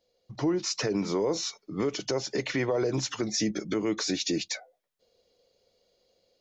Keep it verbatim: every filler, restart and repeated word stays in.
Pulstensors wird das Äquivalenzprinzip berücksichtigt.